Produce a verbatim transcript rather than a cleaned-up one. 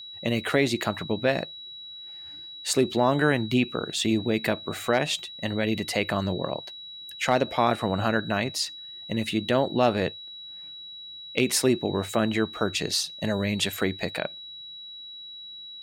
in a crazy comfortable bed. Sleep longer and deeper so you wake up refreshed and ready to take on the world. Try the pod for one hundred nights, and if you don't love it, eight sleep will refund your purchase and arrange a free pickup.